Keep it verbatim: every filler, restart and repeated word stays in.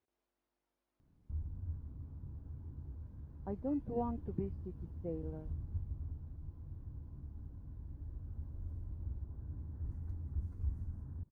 I don't want to be city sailor.